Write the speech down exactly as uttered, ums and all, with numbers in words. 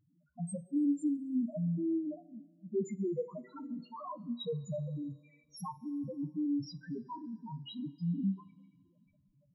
as a painting and the um, basically the quite common child in terms of the suffering that we do to create kind of functions.